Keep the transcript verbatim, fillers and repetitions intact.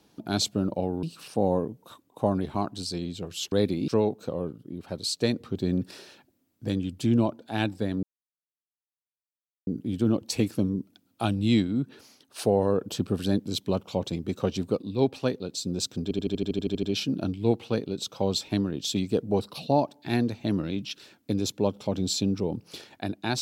aspirin or for coronary heart disease or ready stroke, or you've had a stent put in, then you do not add them, you do not take them anew for to prevent this blood clotting, because you've got low platelets in this condition, and low platelets cause hemorrhage. So you get both clot and hemorrhage in this blood clotting syndrome. And